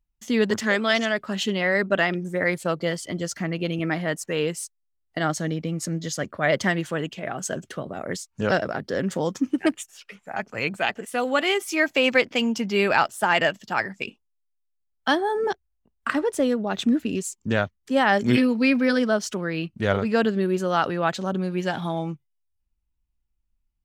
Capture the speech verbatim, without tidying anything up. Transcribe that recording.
through the timeline on our questionnaire, but I'm very focused and just kind of getting in my headspace and also needing some just like quiet time before the chaos of twelve hours yep. uh, about to unfold. exactly. Exactly. So what is your favorite thing to do outside of photography? Um, I would say watch movies. Yeah. Yeah. We, we really love story. Yeah. We go to the movies a lot. We watch a lot of movies at home.